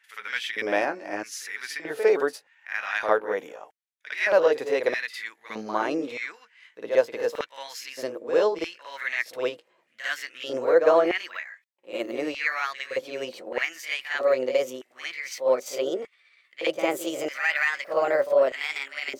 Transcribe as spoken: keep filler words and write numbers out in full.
for the Michigan Man and save us in your favorites at iHeartRadio. Again, I'd like to take a minute to remind you that just because football season will be over next week doesn't mean we're going anywhere. In the new year, I'll be with you each Wednesday covering the busy winter sports scene. The Big Ten season is right around the corner for the men and women's